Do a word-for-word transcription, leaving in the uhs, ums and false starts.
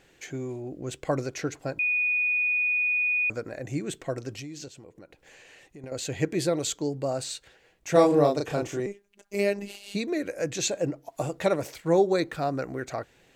who was part of the church plant, and he was part of the Jesus movement. You know, so hippies on a school bus, traveling around the country. And he made a, just an, a kind of a throwaway comment when we were talking.